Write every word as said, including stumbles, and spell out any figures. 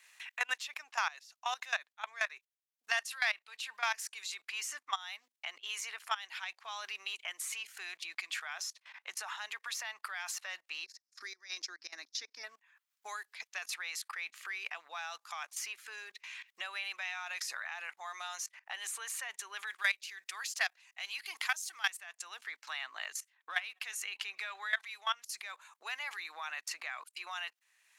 And the chicken thighs, all good. I'm ready. That's right. ButcherBox gives you peace of mind and easy-to-find high-quality meat and seafood you can trust. It's one hundred percent grass-fed beef, free-range organic chicken, pork that's raised crate-free, and wild-caught seafood. No antibiotics or added hormones. And as Liz said, delivered right to your doorstep. And you can customize that delivery plan, Liz, right? Because it can go wherever you want it to go, whenever you want it to go. If you want it